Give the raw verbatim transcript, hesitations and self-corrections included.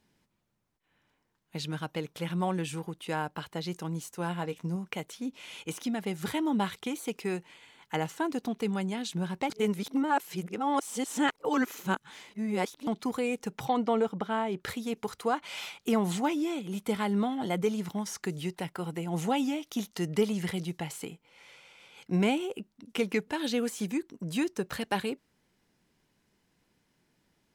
Je me rappelle clairement le jour où tu as partagé ton histoire avec nous, Cathy. Et ce qui m'avait vraiment marqué, c'est que à la fin de ton témoignage, je me rappelle t'entourer, te prendre dans leurs bras et prier pour toi. Et on voyait littéralement la délivrance que Dieu t'accordait. On voyait qu'il te délivrait du passé. Mais quelque part, j'ai aussi vu Dieu te préparer